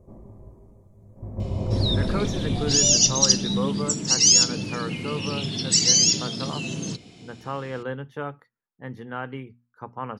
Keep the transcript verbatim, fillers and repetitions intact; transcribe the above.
Their coaches included Natalia Dubova, Tatiana Tarasova, Evgeny Platov, Natalia Linichuk, and Gennady Karponosov.